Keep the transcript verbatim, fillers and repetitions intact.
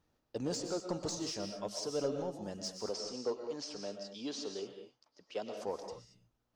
A musical composition of several movements for a single instrument, usually the pianoforte.